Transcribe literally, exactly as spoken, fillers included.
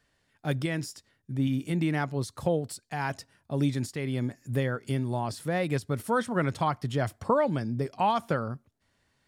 against the Indianapolis Colts at Allegiant Stadium there in Las Vegas. But first, we're going to talk to Jeff Pearlman, the author